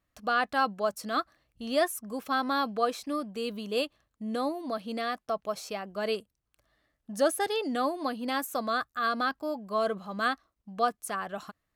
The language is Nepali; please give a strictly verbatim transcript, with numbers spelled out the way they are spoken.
बाट बच्न यस गुफामा वैष्णो देवीले नौ महिना तपस्या गरे, जसरी नौ महिनासम्म आमाको गर्भमा बच्चा रहन्छ।